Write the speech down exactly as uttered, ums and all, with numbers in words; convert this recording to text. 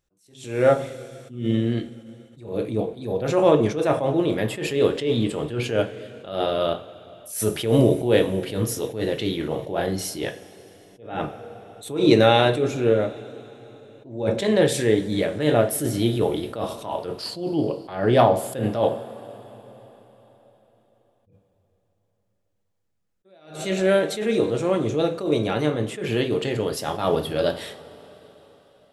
其实，嗯，有有有的时候，你说在皇宫里面确实有这一种，就是呃，子凭母贵，母凭子贵的这一种关系，对吧？所以呢，就是我真的是也为了自己有一个好的出路而要奋斗。其实，其实有的时候你说的各位娘娘们确实有这种想法，我觉得